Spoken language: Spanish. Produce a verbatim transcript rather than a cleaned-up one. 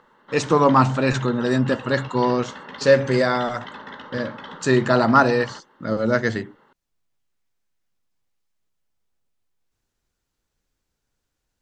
Es todo más fresco, ingredientes frescos, sepia, eh, sí, calamares, la verdad que sí.